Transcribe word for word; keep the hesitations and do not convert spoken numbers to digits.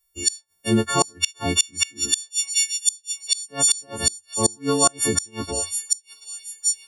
In the coverage I choose. Step seven. Hope real life example.